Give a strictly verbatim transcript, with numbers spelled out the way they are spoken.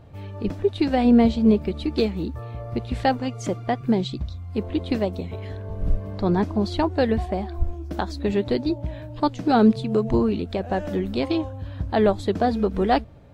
Et plus tu vas imaginer que tu guéris, que tu fabriques cette pâte magique, et plus tu vas guérir. Ton inconscient peut le faire. Parce que je te dis, quand tu as un petit bobo, il est capable de le guérir. Alors c'est pas ce bobo-là